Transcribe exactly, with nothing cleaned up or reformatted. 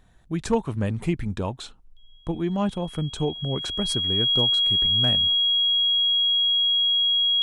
We talk of men keeping dogs, but we might often talk more expressively of dogs keeping men.